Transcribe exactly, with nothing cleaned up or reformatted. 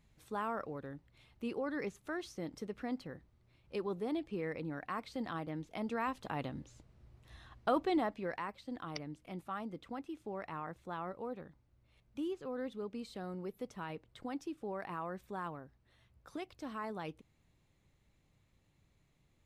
Flower order. The order is first sent to the printer. It will then appear in your action items and draft items. Open up your action items and find the twenty-four hour flower order. These orders will be shown with the type twenty-four hour flower. Click to highlight